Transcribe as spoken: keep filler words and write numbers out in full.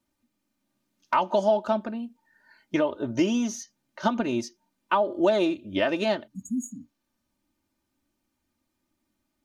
alcohol company. You know, these companies outweigh, yet again,